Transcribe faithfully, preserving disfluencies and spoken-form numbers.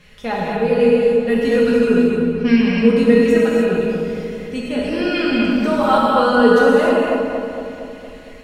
क्या है मेरे लड़की जो पतली हुई, मोटी लड़की से पतली हुई, ठीक है। तो अब जो है